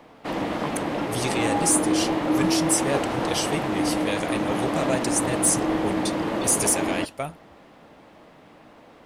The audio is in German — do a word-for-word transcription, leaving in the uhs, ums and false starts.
Wie realistisch, wünschenswert und erschwinglich wäre ein europaweites Netz, und ist es erreichbar?